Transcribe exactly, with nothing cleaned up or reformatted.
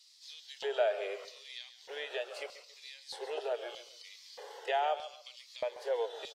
आहे. पूर्वी ज्यांची सुरू झाली त्या बाबतीत